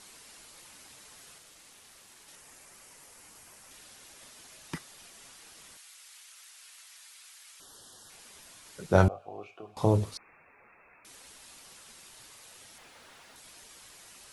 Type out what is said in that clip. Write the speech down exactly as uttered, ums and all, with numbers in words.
لا ما فيهوش دول خالص.